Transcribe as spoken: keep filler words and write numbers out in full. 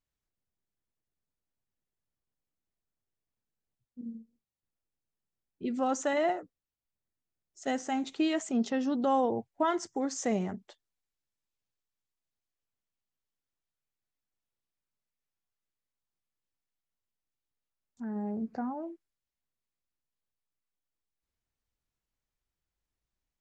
E você, você sente que assim te ajudou quantos por cento? Ah, então,